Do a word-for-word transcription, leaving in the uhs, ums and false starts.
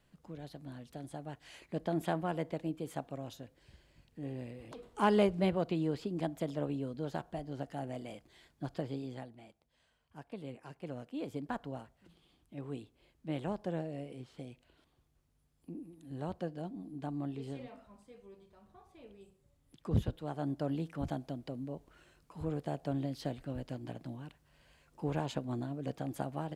Courage mal, tant ça va. Le temps s'en va, l'éternité s'approche. Euh, alle me voti io, sin cancello io, dos appedos a cavelet, notre Seigneur Salmet. À quel, à quel qui est, c'est pas toi. Et oui, mais l'autre, c'est l'autre dans, dans mon livre. C'est en français, vous le dites en français, oui. Couche toi dans ton lit, comme dans ton tombeau, cours dans ton linceul comme ton drap noir. Courage, mon âme, le temps de savoir.